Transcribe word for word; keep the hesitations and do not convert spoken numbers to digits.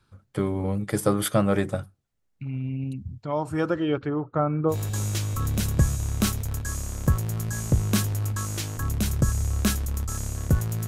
¿Tú qué estás buscando ahorita? Mm, no, fíjate que yo estoy buscando,